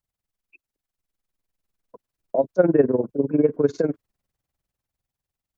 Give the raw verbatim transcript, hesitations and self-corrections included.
option दे दो क्योंकि ये क्वेश्चन